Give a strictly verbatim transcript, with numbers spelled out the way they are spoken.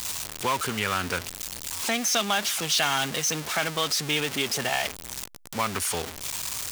Welcome, Yolanda. Thanks so much, Fushan. It's incredible to be with you today. Wonderful.